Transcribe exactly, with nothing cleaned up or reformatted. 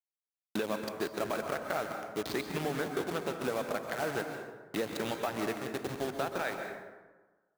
levar trabalho para casa. Eu sei que no momento que eu começasse a levar para casa, ia ser uma barreira que não tem como voltar atrás.